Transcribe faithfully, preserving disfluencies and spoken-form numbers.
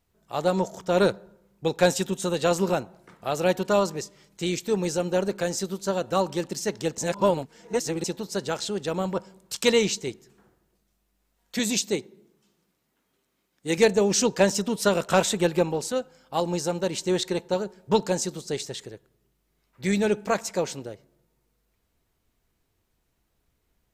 Адам укуктары бул конституцияда жазылган. Азыр айтып атабыз биз, тийиштүү мыйзамдарды конституцияга дал келтирсек, келтирсек, конституция жакшыбы, жаманбы тикелей иштейт. Түз иштейт. Эгерде ушул конституцияга каршы келген болсо, ал мыйзамдар иштебеш керек дагы, бул конституция иштеш керек. Дүйнөлүк практика ушундай.